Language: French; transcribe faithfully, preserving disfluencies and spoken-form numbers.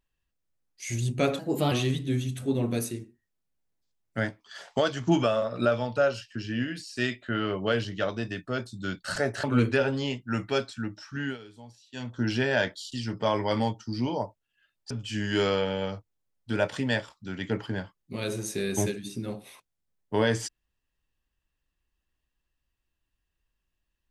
Je vis pas trop, enfin, j'évite de vivre trop dans le passé. Ouais. Moi, du coup, ben, l'avantage que j'ai eu, c'est que ouais, j'ai gardé des potes de très, très... Le dernier, le pote le plus euh, ancien que j'ai, à qui je parle vraiment toujours, du, euh, de la primaire, de l'école primaire. Ouais, ça, c'est c'est Donc, hallucinant. ouais,